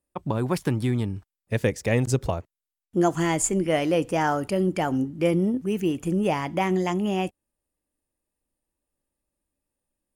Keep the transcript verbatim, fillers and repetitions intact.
cấp bởi Western Union. ép ích gains apply. Ngọc Hà xin gửi lời chào trân trọng đến quý vị thính giả đang lắng nghe